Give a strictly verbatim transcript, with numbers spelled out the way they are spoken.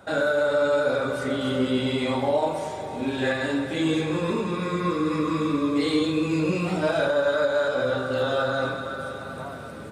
في غفلة